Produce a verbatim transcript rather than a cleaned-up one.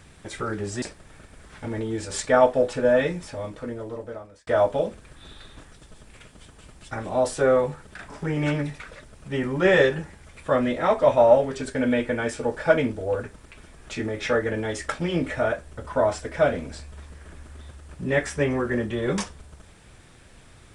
transfer disease. I'm going to use a scalpel today, so I'm putting a little bit on the scalpel. I'm also cleaning the lid from the alcohol, which is going to make a nice little cutting board to make sure I get a nice clean cut across the cuttings. Next thing we're going to do